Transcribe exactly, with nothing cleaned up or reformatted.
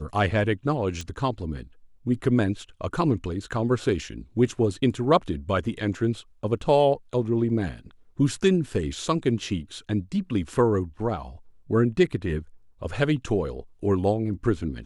I had acknowledged the compliment. We commenced a commonplace conversation, which was interrupted by the entrance of a tall, elderly man, whose thin face, sunken cheeks, and deeply furrowed brow were indicative of heavy toil or long imprisonment.